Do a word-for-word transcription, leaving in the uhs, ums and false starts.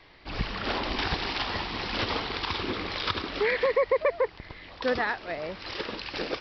Go that way.